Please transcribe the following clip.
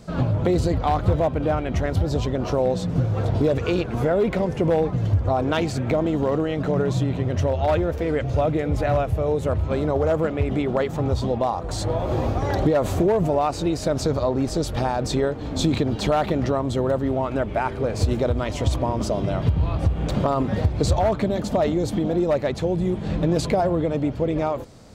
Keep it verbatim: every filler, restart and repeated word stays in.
basic octave up and down and transposition controls. We have eight very comfortable, uh, nice gummy rotary encoders, so you can control all your favorite plugins, L F Os, or you know whatever it may be right from this little box. We have four velocity-sensitive Alesis pads here, so you can track in drums or whatever you want, and they're backlit, so you get a nice response on there. Um, this all connects via U S B MIDI, like I told you, and this guy we're going to be putting out